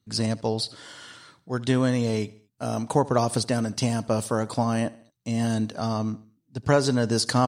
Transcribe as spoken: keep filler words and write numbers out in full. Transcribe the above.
examples. We're doing a um, corporate office down in Tampa for a client, and um, the president of this company